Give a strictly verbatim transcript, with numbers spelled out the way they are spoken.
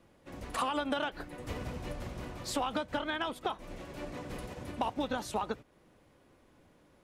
थाल अंदर रख, स्वागत करना है ना उसका। बापू तेरा स्वागत